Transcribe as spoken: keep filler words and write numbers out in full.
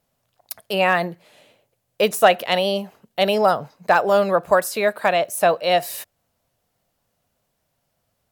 And it's like any any loan. That loan reports to your credit. So if